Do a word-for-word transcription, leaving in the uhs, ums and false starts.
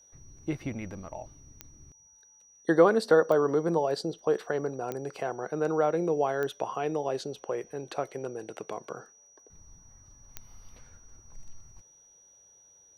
if you need them at all. You're going to start by removing the license plate frame and mounting the camera, and then routing the wires behind the license plate and tucking them into the bumper.